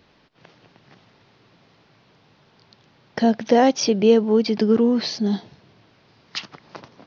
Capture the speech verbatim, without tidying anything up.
когда тебе будет грустно